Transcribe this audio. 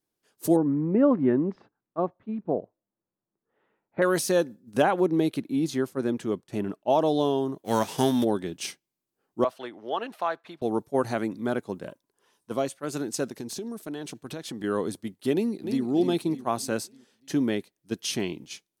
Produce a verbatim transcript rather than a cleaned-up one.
for millions of people. Harris said that would make it easier for them to obtain an auto loan or a home mortgage. Roughly one in five people report having medical debt. The vice president said the Consumer Financial Protection Bureau is beginning the rulemaking process to make the change.